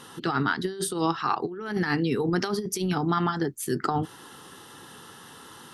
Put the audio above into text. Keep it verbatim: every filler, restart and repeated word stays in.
段嘛，就是说好，无论男女，我们都是经由妈妈的子宫